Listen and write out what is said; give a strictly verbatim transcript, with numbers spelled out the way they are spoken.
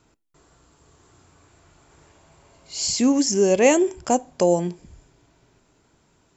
сюзерен cotton